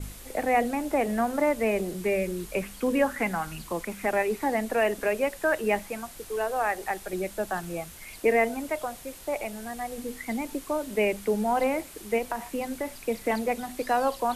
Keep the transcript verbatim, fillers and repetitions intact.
Realmente el nombre del, del estudio genómico que se realiza dentro del proyecto, y así hemos titulado al, al proyecto también. Y realmente consiste en un análisis genético de tumores de pacientes que se han diagnosticado con